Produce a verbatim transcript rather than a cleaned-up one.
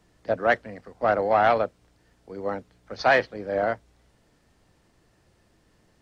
dead reckoning for quite a while that we weren't precisely there.